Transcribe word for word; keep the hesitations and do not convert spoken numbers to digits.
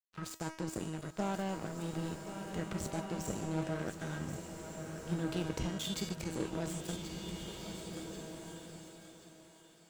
perspectives that you never thought of, or maybe they're perspectives that you never, um, you know, gave attention to because it wasn't